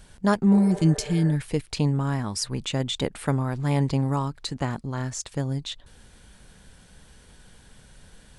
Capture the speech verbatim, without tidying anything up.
Not more than ten or fifteen miles, we judged it from our landing rock to that last village.